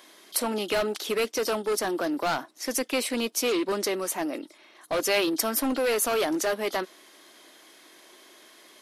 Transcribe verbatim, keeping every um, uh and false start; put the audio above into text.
총리 겸 기획재정부 장관과 스즈키 슈니치 일본 재무상은 어제 인천 송도에서 양자회담